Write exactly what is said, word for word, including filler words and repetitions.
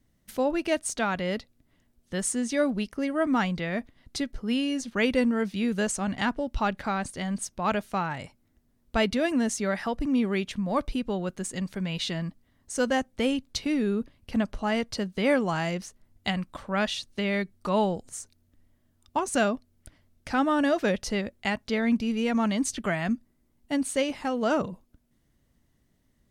Before we get started, this is your weekly reminder to please rate and review this on Apple Podcasts and Spotify. By doing this, you're helping me reach more people with this information so that they too can apply it to their lives and crush their goals. Also, come on over to at DaringDVM on Instagram and say hello.